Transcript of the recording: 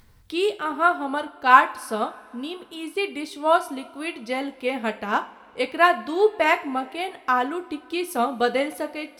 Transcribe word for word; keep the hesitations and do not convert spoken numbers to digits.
की अहाँ हमर कार्टसँ निमइजी डिशवॉश लिक्विड जेल केँ हटा एकरा दू पैक मक्केन आलू टिक्की सँ बदलि सकैत छी ?